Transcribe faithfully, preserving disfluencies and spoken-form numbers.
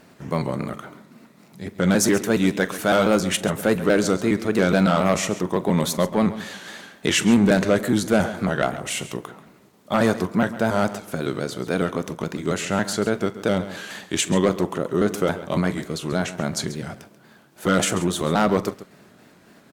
vannak. Éppen ezért vegyétek fel az Isten fegyverzetét, hogy ellenállhassatok a gonosz napon, és mindent leküzdve megállhassatok. Álljatok meg tehát, felövezve derekatokat igazság szeretettel, és magatokra öltve a megigazulás páncélját. Felsorúzva lábatok,